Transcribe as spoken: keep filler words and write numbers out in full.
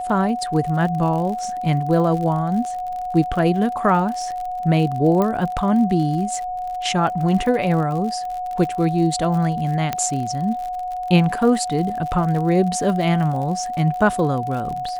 fights with mud balls and willow wands. We played lacrosse, made war upon bees, shot winter arrows, which were used only in that season, and coasted upon the ribs of animals and buffalo robes.